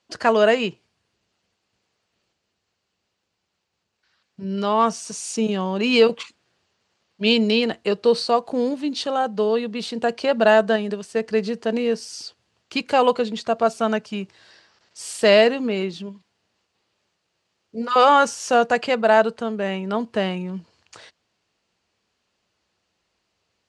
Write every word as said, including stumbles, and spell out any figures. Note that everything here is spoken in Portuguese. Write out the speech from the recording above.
Muito calor aí? Nossa senhora, e eu, menina, eu tô só com um ventilador e o bichinho tá quebrado ainda. Você acredita nisso? Que calor que a gente tá passando aqui. Sério mesmo. Nossa, tá quebrado também. Não tenho.